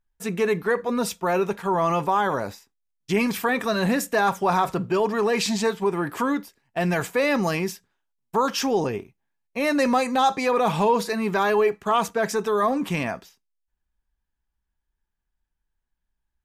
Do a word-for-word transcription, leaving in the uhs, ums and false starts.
to get a grip on the spread of the coronavirus. James Franklin and his staff will have to build relationships with recruits and their families virtually, and they might not be able to host and evaluate prospects at their own camps.